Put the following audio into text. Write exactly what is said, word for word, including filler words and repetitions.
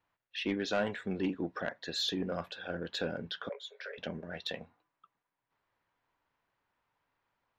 She resigned from legal practice soon after her return to concentrate on writing.